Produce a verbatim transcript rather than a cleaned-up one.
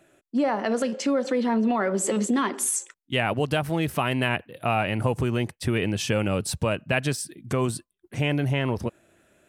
Yeah, it was like two or three times more. It was it was nuts. Yeah, we'll definitely find that uh, and hopefully link to it in the show notes. But that just goes hand in hand with what